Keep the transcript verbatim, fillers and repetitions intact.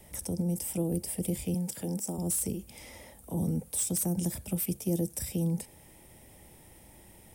und mit Freude für die Kinder können da sein. Und schlussendlich profitieren die Kinder.